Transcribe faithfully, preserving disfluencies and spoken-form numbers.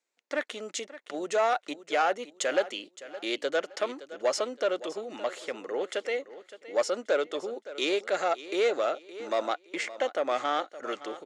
तत्र किञ्चित् पूजा इत्यादि चलति। एतदर्थं वसन्त ऋतुः मह्यं रोचते। वसन्त ऋतुः एकः एव मम इष्टतमः ऋतुः।